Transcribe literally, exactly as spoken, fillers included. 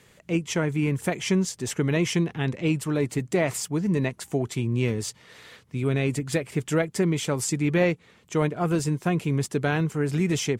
H I V infections, discrimination and AIDS-related deaths within the next fourteen years. The UNAIDS Executive Director, Michel Sidibé, joined others in thanking Mister Ban for his leadership